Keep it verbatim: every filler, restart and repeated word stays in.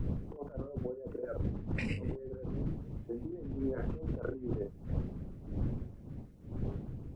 O sea, no lo podía creer. No podía creer. Sentí una indignación terrible.